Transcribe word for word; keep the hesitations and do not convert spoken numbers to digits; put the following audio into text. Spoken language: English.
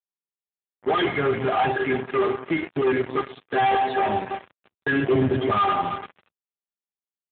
Why does the ice cream truck keep doing such bad jobs? Send in the trial.